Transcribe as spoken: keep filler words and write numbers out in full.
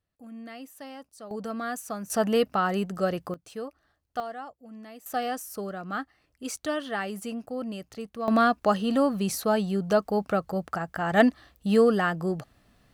उन्नाइस सय चौधमा संसदले पारित गरेको थियो तर उन्नाइस सय सोह्रमा इस्टर राइजिङको नेतृत्वमा पहिलो विश्वयुद्धको प्रकोपका कारण यो लागु भयो।